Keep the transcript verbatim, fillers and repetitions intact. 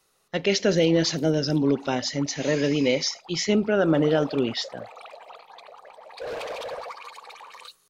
Aquestes eines s'han de desenvolupar sense rebre diners i sempre de manera altruista.